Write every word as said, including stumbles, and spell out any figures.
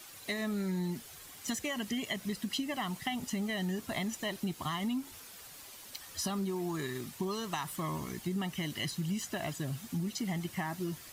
øhm, så sker der det, at hvis du kigger dig omkring, tænker jeg nede på anstalten i Brejning, som jo øh, både var for det, man kaldte asylister, altså multihandicappede,